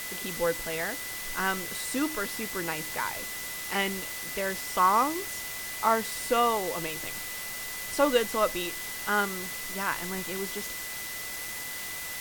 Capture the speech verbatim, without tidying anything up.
the keyboard player. Um, super, super nice guys. And their songs are so amazing. So good, so upbeat. Um, yeah, and like, it was just